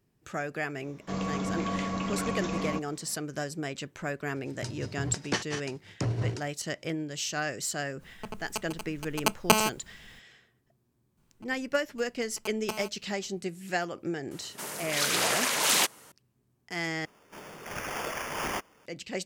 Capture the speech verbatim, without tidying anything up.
programming and things. And of course, we're going to be getting onto some of those major programming that you're going to be doing a bit later in the show. So that's going to be really important. Now, you both work as in the education development area and education